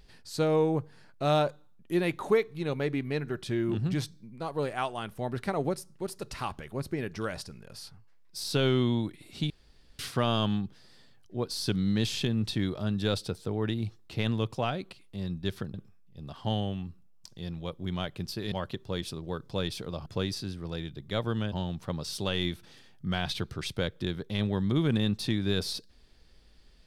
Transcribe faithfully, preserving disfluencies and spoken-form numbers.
So uh, in a quick, you know, maybe minute or two, mm-hmm. just not really outline form, but kind of what's what's the topic? What's being addressed in this? So he from what submission to unjust authority can look like in different in the home, in what we might consider the marketplace or the workplace or the places related to government, home from a slave master perspective. And we're moving into this